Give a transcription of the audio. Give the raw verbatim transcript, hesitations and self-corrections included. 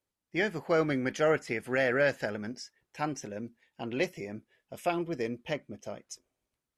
The overwhelming majority of rare earth elements, tantalum and lithium, are found within pegmatite.